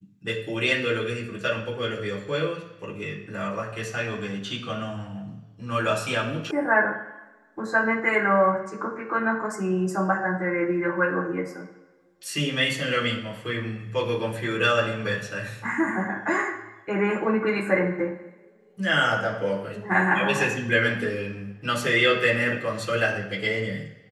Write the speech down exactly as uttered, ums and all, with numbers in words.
descubriendo lo que es disfrutar un poco de los videojuegos, porque la verdad es que es algo que de chico no, no lo hacía mucho. Qué raro. Usualmente los chicos que conozco sí son bastante de videojuegos y eso. Sí, me dicen lo mismo, fui un poco configurado a la inversa. Eres único y diferente. No, tampoco. A veces simplemente no se dio tener consolas de pequeño. Y